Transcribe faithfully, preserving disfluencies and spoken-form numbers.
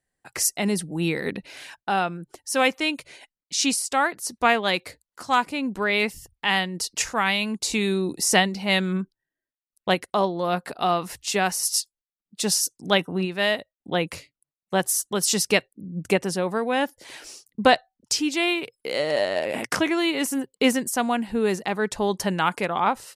and is weird. Um, so I think she starts by like clocking Braith and trying to send him like a look of just just like leave it, like let's let's just get get this over with. But T J uh, clearly isn't isn't someone who is ever told to knock it off.